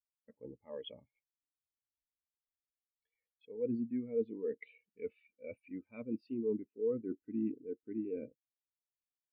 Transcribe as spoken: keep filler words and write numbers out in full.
like when the power's off. So what does it do? How does it work? If if you haven't seen one before, they're pretty they're pretty uh,